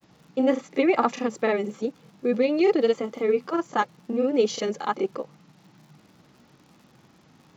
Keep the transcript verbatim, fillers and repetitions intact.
In the spirit of transparency, we bring you to the satirical Sark New Nations article.